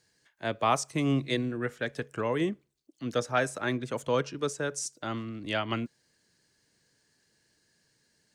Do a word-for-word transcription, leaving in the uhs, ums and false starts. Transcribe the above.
äh, Basking in Reflected Glory. Und das heißt eigentlich auf Deutsch übersetzt, ähm, ja, man